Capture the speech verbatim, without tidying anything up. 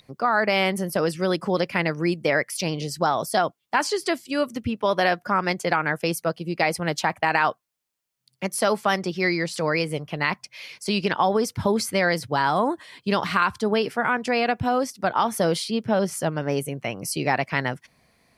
gardens. And so it was really cool to kind of read their exchange as well. So that's just a few of the people that have commented on our Facebook. If you guys want to check that out. It's so fun to hear your stories and connect. So you can always post there as well. You don't have to wait for Andrea to post, but also she posts some amazing things. So you got to kind of